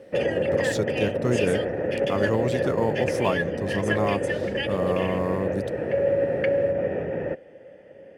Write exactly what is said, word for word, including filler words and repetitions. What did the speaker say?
prostředky, jak to jde. A vy hovoříte o offline, to znamená, uh, vy